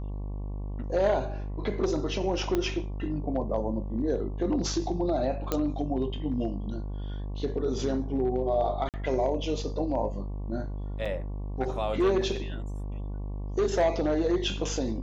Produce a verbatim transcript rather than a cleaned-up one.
É, porque, por exemplo, tinha algumas coisas que, que me incomodavam no primeiro, que eu não sei como na época não incomodou todo mundo, né? Que é, por exemplo, a, a Cláudia ser tão nova, né? É, porque, a Cláudia é uma tipo, criança. Exato, né? E aí, tipo assim,